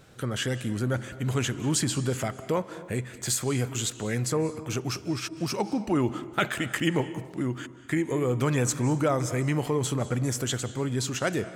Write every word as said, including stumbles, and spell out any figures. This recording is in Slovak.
na všetkých územiach. Mimochodom, že Rusi sú de facto, hej, cez svojich akože spojencov, akože už, už, už okupujú, a Krym okupujú, Krym, Donetsk, Lugansk, hej, mimochodom sú na Pridnestri, však sa povedali, kde sú všade.